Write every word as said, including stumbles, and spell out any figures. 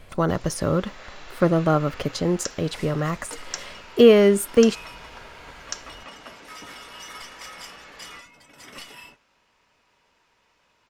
one episode, For the Love of Kitchens, H B O Max, is they